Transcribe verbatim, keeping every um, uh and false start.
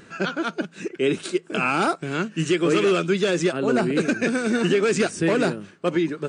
ah, ¿Ah? Y llegó Oiga, saludando y ya decía, hola. Y llegó y decía, hola, papi.